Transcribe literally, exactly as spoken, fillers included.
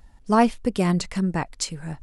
Life began to come back to her.